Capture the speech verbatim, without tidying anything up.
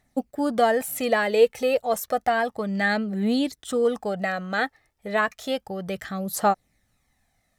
मुक्कुदल शिलालेखले अस्पतालको नाम वीर चोलको नाममा राखिएको देखाउँछ।